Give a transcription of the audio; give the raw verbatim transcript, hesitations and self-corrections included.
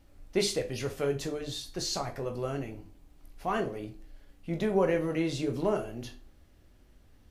This step is referred to as the cycle of learning. Finally, you do whatever it is you've learned,